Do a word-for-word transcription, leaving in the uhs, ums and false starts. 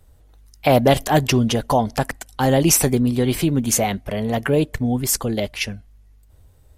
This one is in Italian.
Ebert aggiunge "Contact" alla lista dei migliori film di sempre nella Great Movies Collection.